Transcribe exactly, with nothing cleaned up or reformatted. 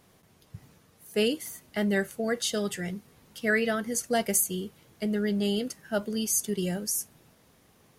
Faith and their four children carried on his legacy in the renamed Hubley Studios.